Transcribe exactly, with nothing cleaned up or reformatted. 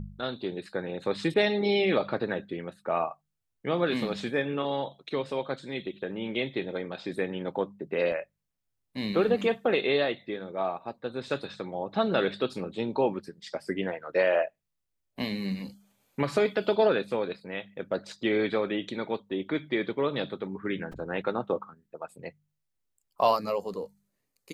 なんていうんですかね、そう、自然には勝てないと言いますか、今までそのうん。自然の競争を勝ち抜いてきた人間っていうのが今自然に残ってて、うんうんどれだけやっうん。ぱり エーアイ っていうのが発達したとしても、単なる一つの人工物にしか過ぎないので、うんうんうん。まあそういったところでそうですね、やっぱ地球上で生き残っていくっていうところにはとても不利なんじゃないかなとは感じてますね。ああ、なるほど。